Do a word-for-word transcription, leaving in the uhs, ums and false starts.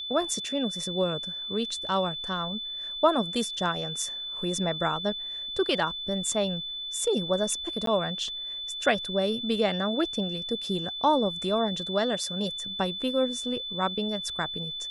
When Citrinus's word reached our town, one of these giants, who is my brother, took it up and saying, "See what a specked orange," straightway began unwittingly to kill all of the orange dwellers on it by vigorously rubbing and scraping it.